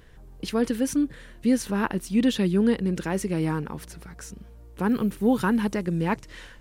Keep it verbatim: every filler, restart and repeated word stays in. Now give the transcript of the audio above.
Ich wollte wissen, wie es war, als jüdischer Junge in den dreißiger Jahren aufzuwachsen. Wann und woran hat er gemerkt,